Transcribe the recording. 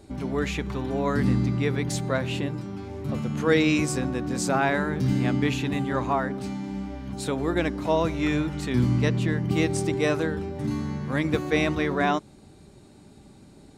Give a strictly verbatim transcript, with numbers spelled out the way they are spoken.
to worship the Lord and to give expression of the praise and the desire and the ambition in your heart. So we're going to call you to get your kids together, bring the family around.